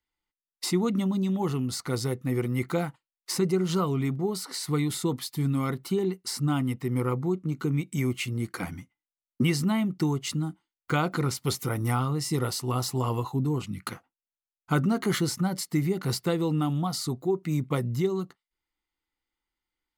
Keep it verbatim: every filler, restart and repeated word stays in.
Сегодня мы не можем сказать наверняка, содержал ли Босх свою собственную артель с нанятыми работниками и учениками. Не знаем точно, как распространялась и росла слава художника. Однако шестнадцатый век оставил нам массу копий и подделок,